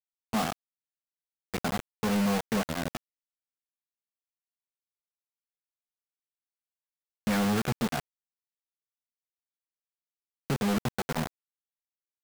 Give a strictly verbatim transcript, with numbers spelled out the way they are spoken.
まあ鳥のではない。いや難しいな。ちょっと難しいかな。